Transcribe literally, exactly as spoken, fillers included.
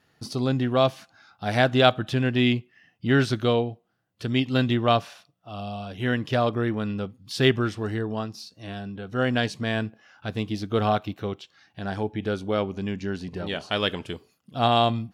To Lindy Ruff, I had the opportunity years ago to meet Lindy Ruff uh, here in Calgary when the Sabres were here once, and a very nice man. I think he's a good hockey coach, and I hope he does well with the New Jersey Devils. Yeah, I like him too. Um,